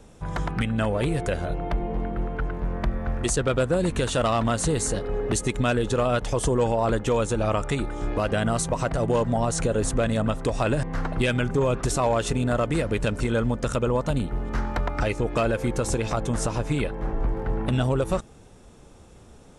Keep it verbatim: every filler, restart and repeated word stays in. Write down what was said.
من نوعيتها. بسبب ذلك شرع ماسيس باستكمال إجراءات حصوله على الجواز العراقي بعد أن أصبحت أبواب معسكر إسبانيا مفتوحة له يملدو التسعة وعشرين ربيع بتمثيل المنتخب الوطني، حيث قال في تصريحات صحفية إنه لفخر